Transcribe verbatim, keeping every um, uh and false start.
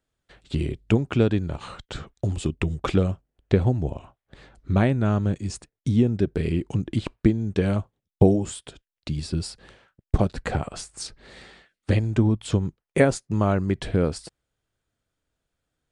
Je dunkler die Nacht, umso dunkler der Humor. Mein Name ist Ian DeBay und ich bin der Host dieses Podcasts. Wenn du zum ersten Mal mithörst,